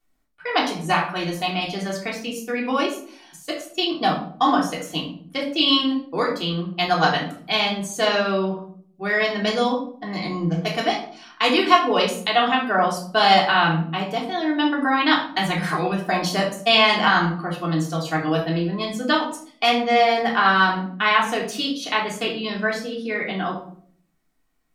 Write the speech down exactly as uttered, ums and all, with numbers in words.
pretty much exactly the same ages as Christy's three boys. sixteen, no, almost sixteen, fifteen, fourteen, and eleven. And so we're in the middle and in the thick of it. I do have boys. I don't have girls, but um, I definitely remember growing up as a girl with friendships. And um, of course, women still struggle with them even as adults. And then um, I also teach at a state university here in